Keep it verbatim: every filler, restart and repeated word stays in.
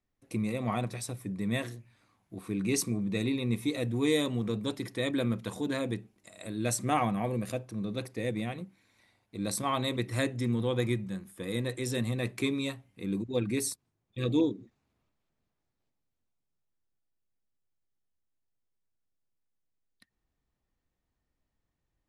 كيميائيه معينه بتحصل في الدماغ وفي الجسم، وبدليل ان في ادويه مضادات اكتئاب لما بتاخدها بت... اللي اسمعه، انا عمري ما خدت مضادات اكتئاب يعني، اللي اسمعه ان هي بتهدي الموضوع ده جدا. فهنا اذا هنا الكيمياء اللي جوه الجسم ليها دور.